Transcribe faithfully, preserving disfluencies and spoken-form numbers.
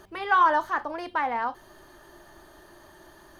ไม่รอแล้วค่ะต้องรีบไปแล้ว